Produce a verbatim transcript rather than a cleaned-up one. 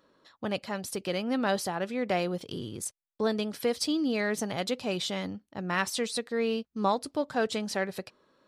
when it comes to getting the most out of your day with ease. Blending fifteen years in education, a master's degree, multiple coaching certifications,